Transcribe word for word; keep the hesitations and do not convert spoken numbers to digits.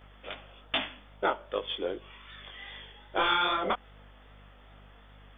Nou, dat is leuk. Uh, maar